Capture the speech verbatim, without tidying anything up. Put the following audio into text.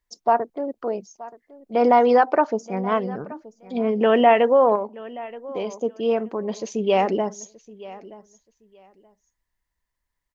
parte pues de la vida profesional, ¿no? A lo largo de este tiempo, no sé si ya las